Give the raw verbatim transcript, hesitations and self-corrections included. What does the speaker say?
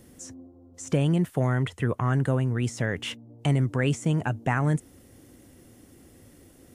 staying informed through ongoing research, and embracing a balanced